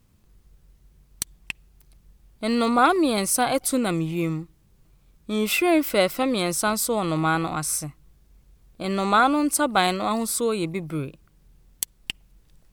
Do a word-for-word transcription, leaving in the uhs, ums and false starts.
Nnomaa mmiɛnsa atu nam wiem. Nhwiren fɛɛfɛ mmiɛnsa nso wɔ nnomaa no ase. Nnomaa no ntaban no ahosuo yɛ bibire.